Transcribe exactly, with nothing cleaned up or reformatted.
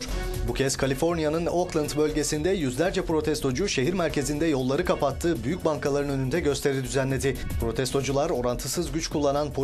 Bu kez Kaliforniya'nın Oakland bölgesinde yüzlerce protestocu şehir merkezinde yolları kapattı, büyük bankaların önünde gösteri düzenledi. Protestocular orantısız güç kullanan